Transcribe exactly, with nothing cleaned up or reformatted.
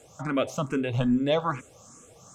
talking about something that had never